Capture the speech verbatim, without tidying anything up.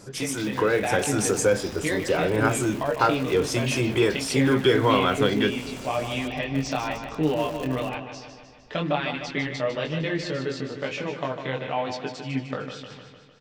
其实 Greg 才是 Succession 的主角，因为他是他有心性变心路变化嘛，所以一个。Come by and experience our legendary service and professional car care that always puts you first.